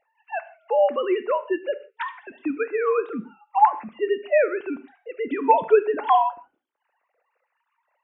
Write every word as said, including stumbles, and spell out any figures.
Formally adopted as acts of superheroism are considered terrorism if they do more good than harm.